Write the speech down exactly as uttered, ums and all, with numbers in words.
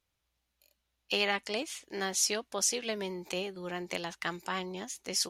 Heracles nació posiblemente durante las campañas de su